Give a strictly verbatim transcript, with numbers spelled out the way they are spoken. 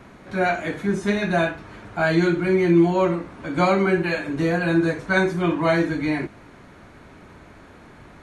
Uh, if you say that uh, you'll bring in more government there and the expense will rise again.